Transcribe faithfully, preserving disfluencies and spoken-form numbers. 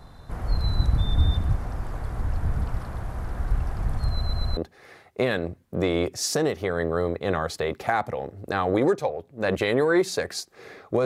In the Senate hearing room in our state capitol. Now, we were told that January sixth was